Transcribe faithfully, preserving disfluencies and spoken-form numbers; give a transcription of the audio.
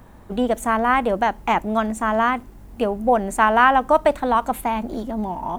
ดีกับซาร่าเดี๋ยวแบบแอบงอนซาร่าเดี๋ยวบ่นซาร่าแล้วก็ไปทะเลาะกับแฟนอีกอะหมอ